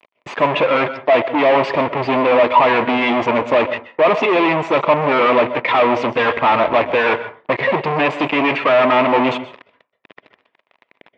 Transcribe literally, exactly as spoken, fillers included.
come to Earth, like, we always kind of presume they're like higher beings, and it's like, a lot of the aliens that come here are like the cows of their planet, like they're like domesticated farm animals.